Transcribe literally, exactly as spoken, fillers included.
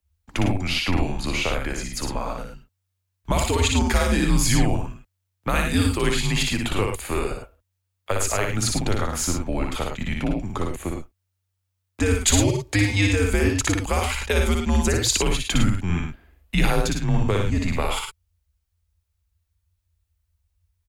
Totensturm, so scheint er sie zu mahnen. Macht euch nur keine Illusion. Nein, irrt euch nicht, ihr Tröpfe. Als eigenes Untergangssymbol tragt ihr die Dogenköpfe. Der Tod, den ihr der Welt gebracht, er wird nun selbst euch töten. Ihr haltet nun bei mir die Wacht.